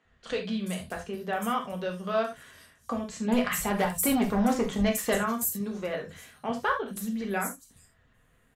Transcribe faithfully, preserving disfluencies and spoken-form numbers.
entre guillemets, parce qu'évidemment, on devra continuer à s'adapter, mais pour moi, c'est une excellente nouvelle. On se parle du bilan